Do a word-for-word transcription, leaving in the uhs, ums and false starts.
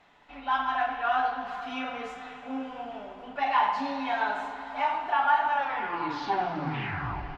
Lá maravilhosa, com filmes, com, com pegadinhas. É um trabalho maravilhoso.